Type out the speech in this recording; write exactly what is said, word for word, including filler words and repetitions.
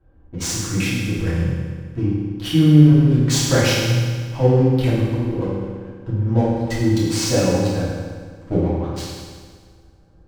a secretion of the brain, the cumulative expression, wholly chemical, of the multitudes of cells that form us.